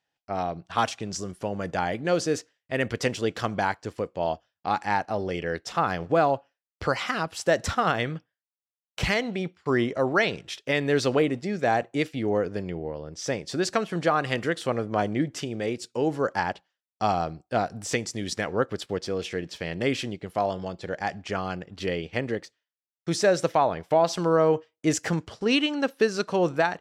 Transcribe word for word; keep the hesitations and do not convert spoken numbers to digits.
um, Hodgkin's lymphoma diagnosis and then potentially come back to football uh, at a later time. Well, perhaps that time can be pre-arranged, and there's a way to do that if you're the New Orleans Saints. So this comes from John Hendricks, one of my new teammates over at um, uh, the Saints News Network with Sports Illustrated's Fan Nation. You can follow him on Twitter at John J. Hendricks, who says the following: Foster Moreau is completing the physical that